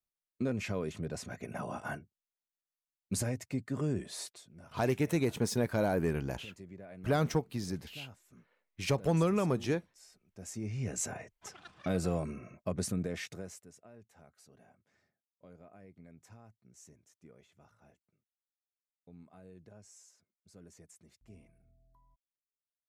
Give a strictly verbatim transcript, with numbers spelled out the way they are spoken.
Dann schaue ich mir das mal genauer an. Seid gegrüßt. Harekete geçmesine karar verirler. Plan çok gizlidir. Japonların amacı dass ihr hier seid. Also, ob es nun der Stress des Alltags oder eure eigenen Taten sind, die euch wach halten. Um all das soll es jetzt nicht gehen.